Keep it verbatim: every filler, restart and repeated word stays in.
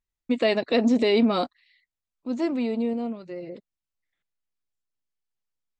みたいな感じで今、もう全部輸入なので、